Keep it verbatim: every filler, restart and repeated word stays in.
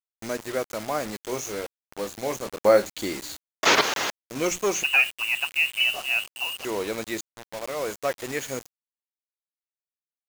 на девятое мая они тоже, возможно, добавят кейс. Ну что ж, все, я надеюсь, вам понравилось. Да, конечно,